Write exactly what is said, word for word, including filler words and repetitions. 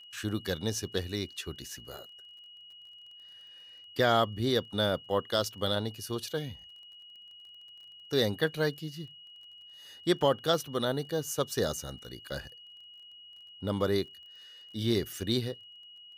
شروع کرنے سے پہلے ایک چھوٹی سی بات، کیا آپ بھی اپنا پوڈ کاسٹ بنانے کی سوچ رہے ہیں؟ تو اینکر ٹرائی کیجیے۔ یہ پوڈ کاسٹ بنانے کا سب سے آسان طریقہ ہے۔ نمبر ایک، یہ فری ہے،